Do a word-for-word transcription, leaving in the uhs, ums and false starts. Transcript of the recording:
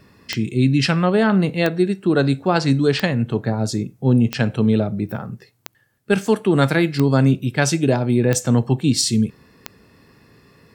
e i diciannove anni è addirittura di quasi duecento casi ogni centomila abitanti. Per fortuna tra i giovani i casi gravi restano pochissimi.